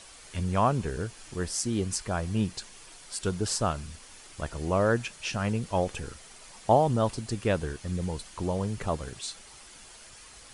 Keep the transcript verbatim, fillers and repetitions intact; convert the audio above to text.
And yonder, where sea and sky meet, stood the sun, like a large, shining altar, all melted together in the most glowing colors.